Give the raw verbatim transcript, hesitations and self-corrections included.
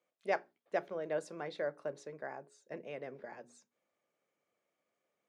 Yep, definitely know some of my share of Clemson grads and A and M grads.